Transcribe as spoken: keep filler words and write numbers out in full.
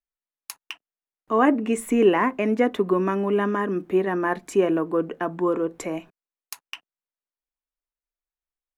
Owadgi Sila en jatugo mang'ula mar mpira mar tielo god abworo tee.